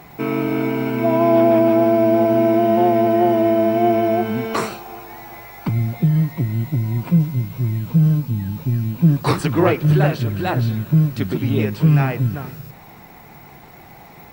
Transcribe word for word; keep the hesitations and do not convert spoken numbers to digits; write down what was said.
It's a great pleasure, pleasure to be here tonight.